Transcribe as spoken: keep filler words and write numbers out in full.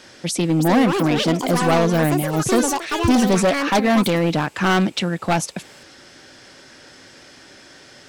Receiving more information as well as our analysis, please visit high ground dairy dot com to request a